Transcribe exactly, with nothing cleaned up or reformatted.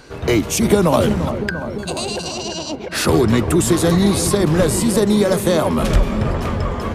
et Chicken Run. Shaun et tous ses amis sèment la zizanie à la ferme.